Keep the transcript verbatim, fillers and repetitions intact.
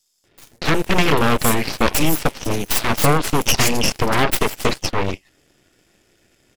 Company logos for interfleets have also changed throughout its history.